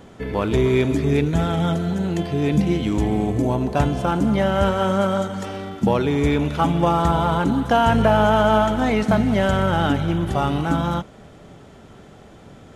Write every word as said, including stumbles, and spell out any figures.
บ่ลืมคืนนั้นคืนที่อยู่ห่วมกันสัญญาบ่ลืมคำหวานการด่าให้สัญญาหิมฝั่งนา